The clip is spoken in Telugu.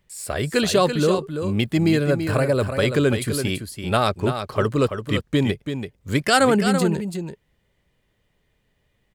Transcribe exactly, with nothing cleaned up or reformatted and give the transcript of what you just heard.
సైకిల్ షాపులో మితిమీరిన ధర గల బైకులను చూసి నాకు కడుపులో తిప్పింది, వికారం అనిపించింది.